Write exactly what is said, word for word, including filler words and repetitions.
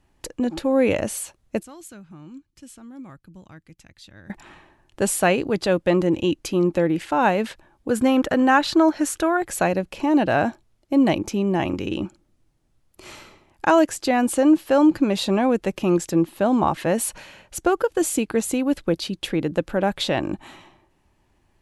notorious. It's also home to some remarkable architecture. The site, which opened in eighteen thirty-five, was named a National Historic Site of Canada in nineteen ninety. Alex Jansen, film commissioner with the Kingston Film Office, spoke of the secrecy with which he treated the production.